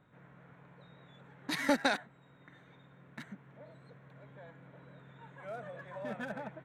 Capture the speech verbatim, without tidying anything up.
Okay. Good.